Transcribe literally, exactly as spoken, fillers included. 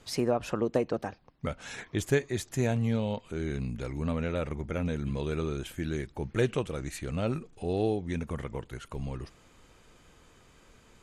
sido absoluta y total. Bueno, este, este año, eh, de alguna manera, ¿recuperan el modelo de desfile completo, tradicional, o viene con recortes como los